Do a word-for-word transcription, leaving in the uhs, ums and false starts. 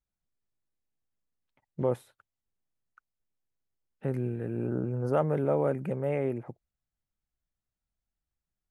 بص، ال- النظام اللي هو الجامعي الحكومي